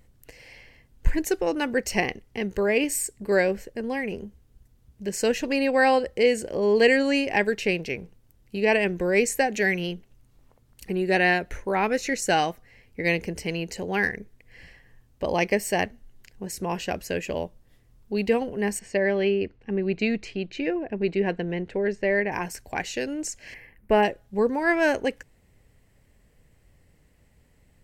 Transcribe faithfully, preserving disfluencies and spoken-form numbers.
Principle number ten, embrace growth and learning. The social media world is literally ever changing. You got to embrace that journey, and you got to promise yourself you're going to continue to learn. But like I said, with Small Shop Social, we don't necessarily, I mean, we do teach you, and we do have the mentors there to ask questions, but we're more of a, like,